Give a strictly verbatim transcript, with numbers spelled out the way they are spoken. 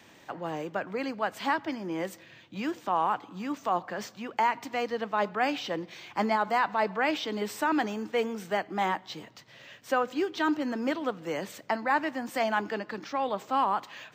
that way, but really what's happening is you thought, you focused, you activated a vibration, and now that vibration is summoning things that match it. So if you jump in the middle of this, and rather than saying I'm going to control a thought,